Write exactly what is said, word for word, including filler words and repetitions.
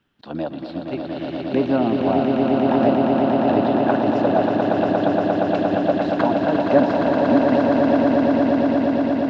Votre mère d'une santé, mais d'un endroit avec une partie de sa scandale comme ça.